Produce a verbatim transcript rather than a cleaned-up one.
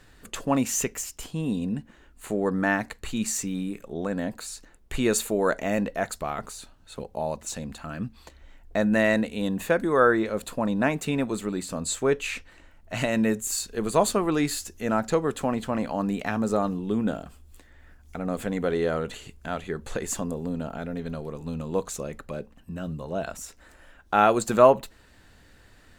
twenty sixteen for Mac, P C, Linux, P S four, and Xbox, so all at the same time. And then in February of twenty nineteen, it was released on Switch, and it's it was also released in October of twenty twenty on the Amazon Luna. I don't know if anybody out out here plays on the Luna. I don't even know what a Luna looks like, but nonetheless. Uh, it was developed